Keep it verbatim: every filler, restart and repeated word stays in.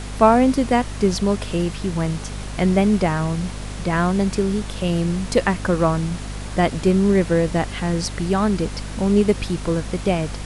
Far into that dismal cave he went, and then down, down until he came to Acheron, that dim river that has beyond it only the people of the dead.